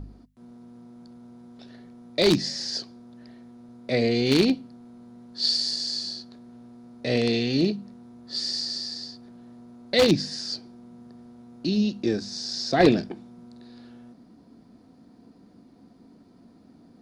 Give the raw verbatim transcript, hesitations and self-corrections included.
Ace. A S A S Ace. E is silent.